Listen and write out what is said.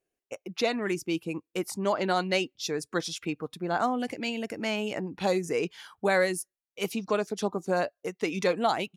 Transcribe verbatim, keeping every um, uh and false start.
generally speaking, it's not in our nature as British people to be like, oh, look at me, look at me, and posy. Whereas if you've got a photographer that you don't like,